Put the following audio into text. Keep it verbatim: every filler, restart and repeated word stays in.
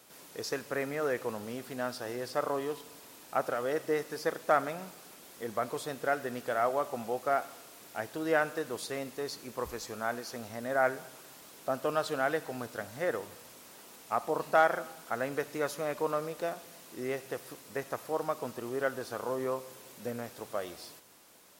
Es el Premio de Economía y Finanzas y Desarrollos. A través de este certamen, el Banco Central de Nicaragua convoca a estudiantes, docentes y profesionales en general, tanto nacionales como extranjeros, a aportar a la investigación económica y de, este, de esta forma contribuir al desarrollo de nuestro país.